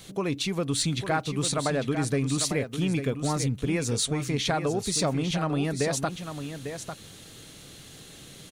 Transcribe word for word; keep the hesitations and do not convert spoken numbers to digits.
A coletiva do Sindicato dos Trabalhadores da Indústria Química com as empresas foi fechada oficialmente na manhã desta